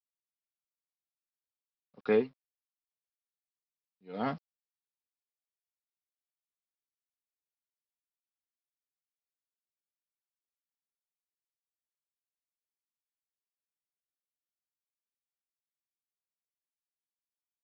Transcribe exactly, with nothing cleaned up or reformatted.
Ok. Ya.